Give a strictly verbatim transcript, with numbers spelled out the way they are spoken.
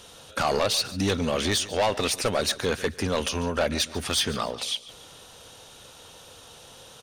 escales, diagnosis o altres treballs que afectin els honoraris professionals.